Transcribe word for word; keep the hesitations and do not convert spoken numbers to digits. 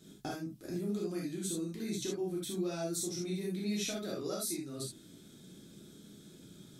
And, and if you haven't got the money to do so, then please jump over to uh, the social media and give me a shout out. I love seeing those.